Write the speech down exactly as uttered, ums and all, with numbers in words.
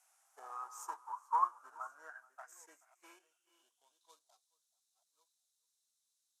euh, ces contrôles de manière à ce que